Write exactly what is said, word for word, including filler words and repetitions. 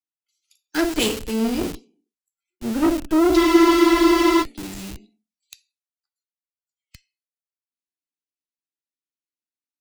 अब देखते हैं ग्रुप टू क्या है।